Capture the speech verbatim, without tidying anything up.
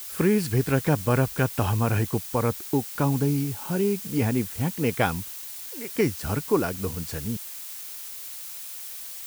फ्रिजभित्रका बरफका तहमा रहेको परत उक्काउँदै हरेक बिहानी फ्याँक्ने काम निकै झर्को लाग्दो हुन्छ नि।